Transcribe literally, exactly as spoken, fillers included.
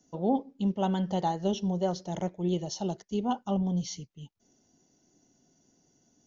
Segur implementarà dos models de recollida selectiva al municipi.